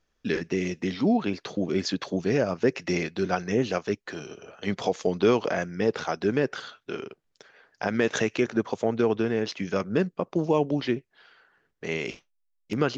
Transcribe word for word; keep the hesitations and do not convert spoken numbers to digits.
le- des, des jours, il, trou- il se trouvait avec des, de la neige avec euh, une profondeur un mètre à deux mètres, de, un mètre et quelques de profondeur de neige. Tu vas même pas pouvoir bouger. Mais imagine.